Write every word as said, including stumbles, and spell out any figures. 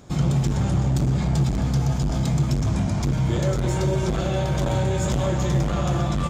There is no man that is marching down.